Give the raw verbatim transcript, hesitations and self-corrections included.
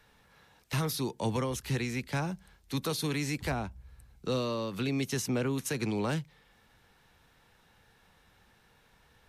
Tam sú obrovské rizika, tuto sú rizika v limite smerujúce k nule.